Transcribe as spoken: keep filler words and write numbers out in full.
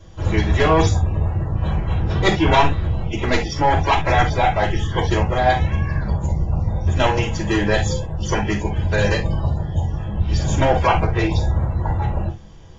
do the jaws. If you want, you can make a small flapper out of that by just cutting up there. There's no need to do this, some people prefer it. Just a small flapper piece.